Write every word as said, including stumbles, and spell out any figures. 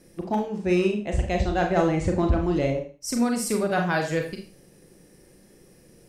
do como vem essa questão da violência contra a mulher. Simone Silva, da Rádio F.